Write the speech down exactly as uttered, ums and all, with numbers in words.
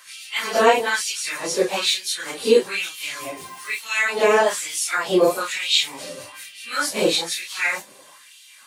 and a diagnostic service for patients with acute renal failure requiring dialysis or hemofiltration. Most patients require